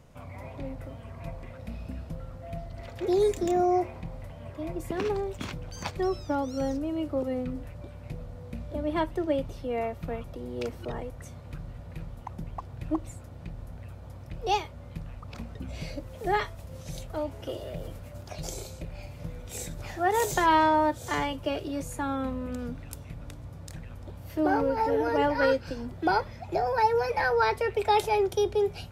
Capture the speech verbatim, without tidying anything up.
Thank you. Thank you so much. No problem. Let me go in. Yeah, we have to wait here for the flight. Oops. Yeah. Okay. What about I get you some food Mom, while waiting? Mom, no, I want a water because I'm keeping